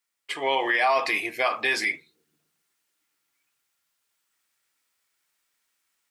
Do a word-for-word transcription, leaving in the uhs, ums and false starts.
virtual reality, he felt dizzy.